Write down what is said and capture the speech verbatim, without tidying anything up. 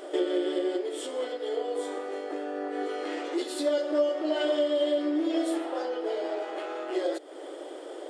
mis sueños, y se acopla en mi espalda.